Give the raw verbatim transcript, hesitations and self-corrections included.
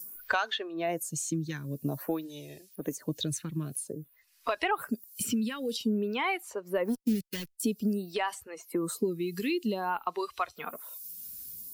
Как же меняется семья вот на фоне вот этих вот трансформаций? Во-первых, семья очень меняется в зависимости от степени ясности условий игры для обоих партнеров.